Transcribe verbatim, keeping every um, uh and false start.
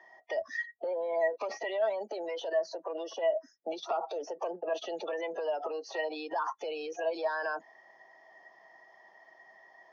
E posteriormente invece adesso produce di fatto il settanta per cento per esempio della produzione di datteri israeliana.